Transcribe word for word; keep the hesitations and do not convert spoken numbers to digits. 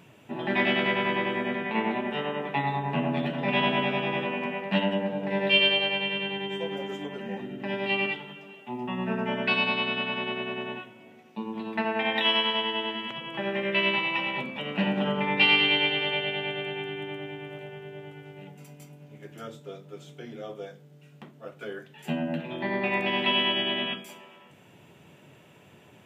Adjust the, the speed of that right there.